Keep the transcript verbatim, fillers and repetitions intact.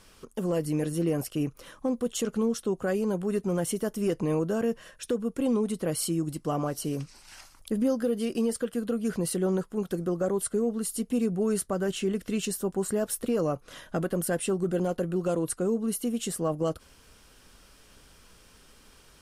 Владимир Зеленский. Он подчеркнул, что Украина будет наносить ответные удары, чтобы принудить Россию к дипломатии. В Белгороде и нескольких других населенных пунктах Белгородской области перебои с подачей электричества после обстрела. Об этом сообщил губернатор Белгородской области Вячеслав Гладков.